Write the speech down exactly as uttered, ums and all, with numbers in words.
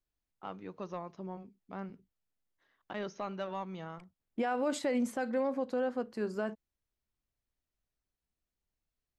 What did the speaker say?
Abi yok o zaman tamam. Ben iOS'tan devam ya. Ya boş ver, Instagram'a fotoğraf atıyor zaten.